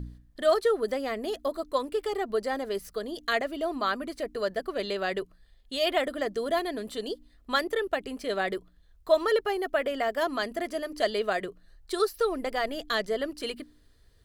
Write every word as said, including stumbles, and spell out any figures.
రోజూ ఉదయాన్నే ఒక కొంకికర్ర భుజాన వేసుకుని అడవిలో మామిడిచెట్టు వద్దకు వెళ్ళేవాడు. ఏడడుగుల దూరాన నుంచుని మంత్రం పఠించేవాడు. కొమ్మలపైన పడేలాగా మంత్రజలం చల్లేవాడు. చూస్తూ ఉండగానే ఆ జలం చిలికి